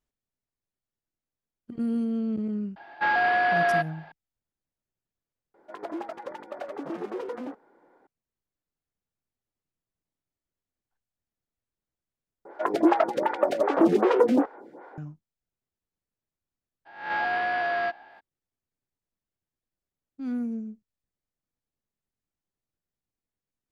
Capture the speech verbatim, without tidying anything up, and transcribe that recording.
음. 맞아요. 요. 음.